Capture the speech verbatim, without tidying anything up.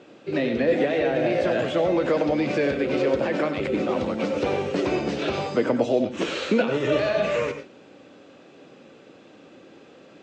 nemen. Ja, ja, ja, niet zo persoonlijk, allemaal niet. Uh, dat je zo, want hij kan echt niet namelijk. Ben ik aan begonnen. Nou, uh,